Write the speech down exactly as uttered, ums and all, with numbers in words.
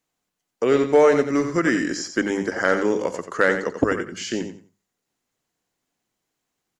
A little boy in a blue hoodie is spinning the handle of a crank operated machine.